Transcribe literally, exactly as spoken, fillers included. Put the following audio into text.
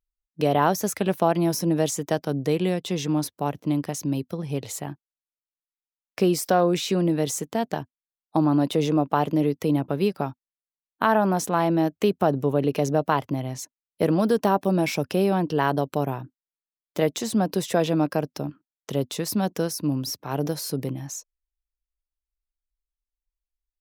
Geriausias Kalifornijos universiteto dailiojo čiuožimo sportininkas Maple Hillse. Kai įstojau į šį universitetą, o mano čiuožimo partneriui tai nepavyko, Aaronas laimė taip pat buvo likęs be partnerės ir mudu tapome šokėjų ant ledo pora. Trečius metus čiuožėme kartu, trečius metus mums spardo subinės.